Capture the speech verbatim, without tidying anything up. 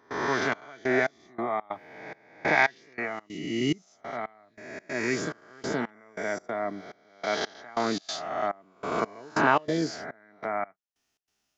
uh, actually, um, uh, at least the person I know that um, uh, challenge um, nowadays. And, uh,